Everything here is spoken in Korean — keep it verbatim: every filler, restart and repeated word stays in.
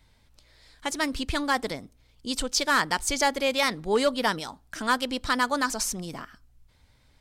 하지만 비평가들은 이 조치가 납세자들에 대한 모욕이라며 강하게 비판하고 나섰습니다.